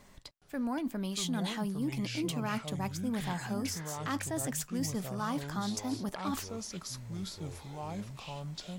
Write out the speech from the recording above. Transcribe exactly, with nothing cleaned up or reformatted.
For more information on how you can interact directly with our hosts, access exclusive live content with access exclusive live content